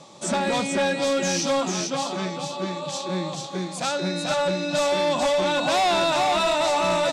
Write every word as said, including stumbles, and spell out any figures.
صلى الله على